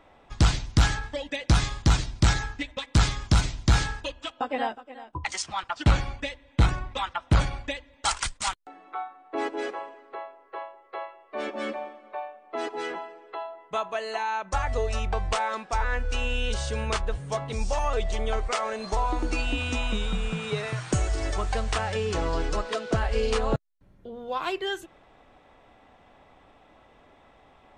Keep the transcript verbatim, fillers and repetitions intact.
Fuck it up. I just wanna fuck that, wanna fuck that, Babala bago ibaba ang panties. Yung motherfucking boy, Junior Crown and Bondi. Yeah. Wag kang paiyot, wag kang paiyot. Why does